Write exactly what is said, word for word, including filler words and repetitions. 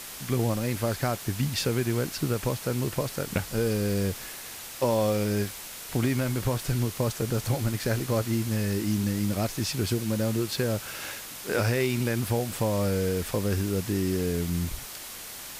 whistlebloweren rent faktisk har et bevis, så vil det jo altid være påstand mod påstand. Ja. Øh, og problemet er med påstand mod påstand, der står man ikke særlig godt i en, i en, i en retslig situation. Man er jo nødt til at, at have en eller anden form for, øh, for hvad hedder det... Øh,